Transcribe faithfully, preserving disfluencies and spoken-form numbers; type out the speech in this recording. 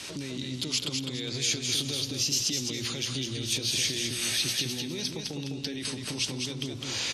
И то, что мы за счет государственной системы и вхождения, вот сейчас еще и в систему МС по полному тарифу в прошлом году